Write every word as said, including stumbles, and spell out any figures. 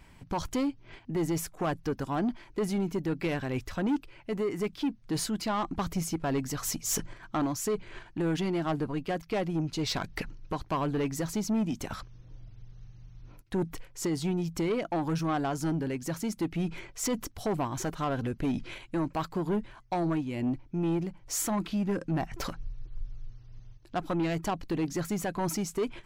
portée, des escouades de drones, des unités de guerre électronique et des équipes de soutien participent à l'exercice, a annoncé le général de brigade Karim Tchechak, porte-parole de l'exercice militaire. Toutes ces unités ont rejoint la zone de l'exercice depuis sept provinces à travers le pays et ont parcouru en moyenne mille cent kilomètres. La première étape de l'exercice a consisté